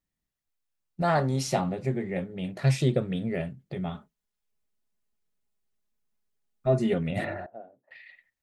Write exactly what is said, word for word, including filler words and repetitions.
那你想的这个人名，他是一个名人，对吗？超级有名。